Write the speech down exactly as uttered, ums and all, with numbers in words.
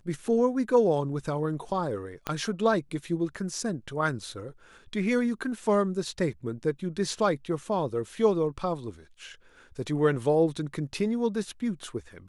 Before we go on with our inquiry, I should like, if you will consent to answer, to hear you confirm the statement that you disliked your father, Fyodor Pavlovich, that you were involved in continual disputes with him,